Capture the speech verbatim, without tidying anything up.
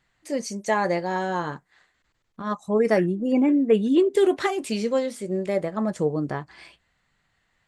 힌트 진짜 내가 아 거의 다 이기긴 했는데 이 힌트로 판이 뒤집어질 수 있는데 내가 한번 줘본다.